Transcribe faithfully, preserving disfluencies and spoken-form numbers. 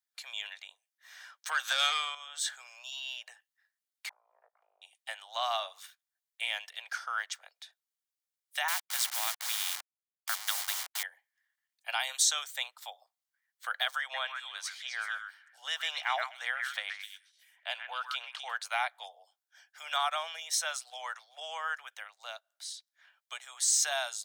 community, for those who need community and love and encouragement. That is what we are building here. And I am so thankful for everyone who is here living out their faith and working towards that goal, who not only says, Lord, Lord, with their lips, but who says,